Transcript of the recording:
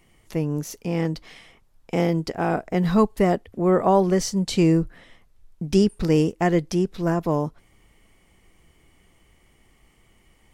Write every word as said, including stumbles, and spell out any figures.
things, and and uh, and hope that we're all listened to deeply at a deep level.